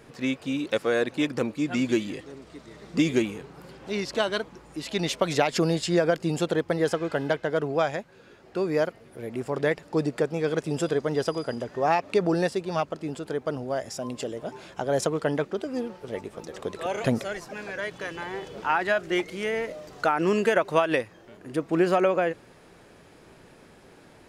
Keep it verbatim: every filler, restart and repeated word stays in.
Three की F I R की एक धमकी दी गई है दी गई है नहीं, इसका अगर इसकी निष्पक्ष जांच होनी चाहिए। अगर तीन सौ तिरपन जैसा कोई कंडक्ट अगर हुआ है तो we are ready for that, कोई दिक्कत नहीं। अगर तीन सौ तिरपन जैसा कोई कंडक्ट हुआ, आपके बोलने से कि वहाँ पर तीन सौ तिरपन हुआ है ऐसा नहीं चलेगा। अगर ऐसा कोई कंडक्ट हो तो we are ready for that, कोई दिक्कत। Thank you sir. इसमें मेरा एक कहना है, आज आप देखिए कानून के रखवाले जो पुलिस वालों का